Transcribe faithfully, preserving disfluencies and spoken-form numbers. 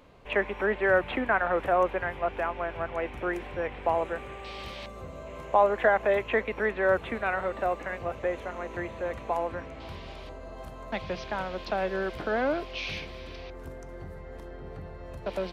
Cherokee three zero two Niner Hotel is entering left downwind, runway three six, Bolivar. Bolivar traffic, Cherokee three zero two Niner Hotel, turning left base, runway three six, Bolivar. Make this kind of a tighter approach. Got those